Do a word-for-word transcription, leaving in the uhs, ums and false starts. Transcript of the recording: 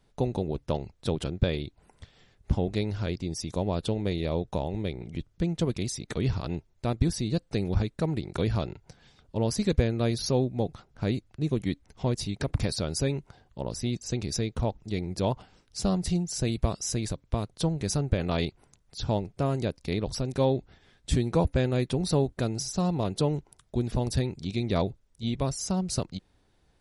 公共活動做準備。普京喺電視講話中未有講明閱兵將會幾時舉行，但表示一定會喺今年舉行。俄羅斯嘅病例數目喺呢個月開始急劇上升。俄羅斯星期四確認咗三千四百四十八宗嘅新病例，創單日紀錄新高。全國病例總數近三萬宗，官方稱已經有二百三十二